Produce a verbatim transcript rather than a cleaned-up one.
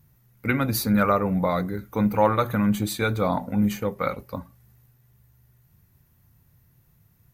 Prima di segnalare un bug, controlla che non ci sia già un issue aperto.